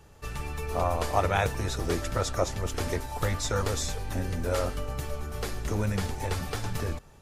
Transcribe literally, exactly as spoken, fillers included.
uh, automatically so the express customers could get great service and uh, go in and, and